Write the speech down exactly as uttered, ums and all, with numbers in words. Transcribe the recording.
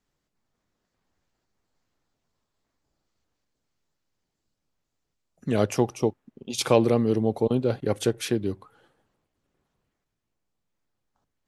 Ya çok çok hiç kaldıramıyorum o konuyu da yapacak bir şey de yok.